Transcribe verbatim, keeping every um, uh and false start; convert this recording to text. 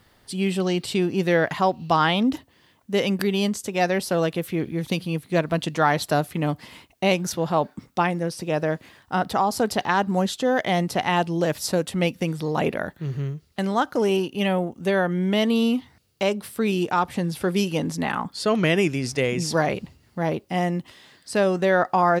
It's usually to either help bind the ingredients together. So like if you, you're thinking if you got a bunch of dry stuff, you know, eggs will help bind those together. Uh, to also to add moisture and to add lift, so to make things lighter. Mm-hmm. And luckily, you know, there are many egg-free options for vegans now. So many these days. Right, right. And so there are